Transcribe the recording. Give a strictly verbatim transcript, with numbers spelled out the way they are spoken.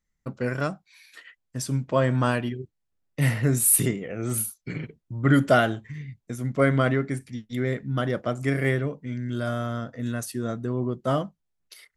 La perra es un poemario. Sí, es brutal. Es un poemario que escribe María Paz Guerrero en la, en la ciudad de Bogotá.